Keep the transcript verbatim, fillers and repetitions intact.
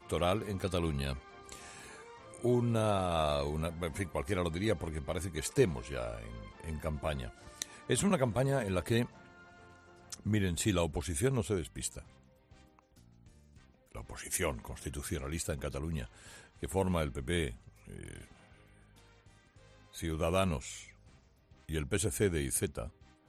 electoral en Cataluña. Una, una, en fin, cualquiera lo diría porque parece que estemos ya en, en campaña. Es una campaña en la que, miren, si la oposición no se despista, la oposición constitucionalista en Cataluña, que forma el P P, eh, Ciudadanos y el P S C de Iceta,